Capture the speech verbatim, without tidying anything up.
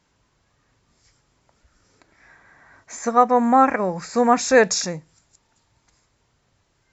slava marlow сумасшедший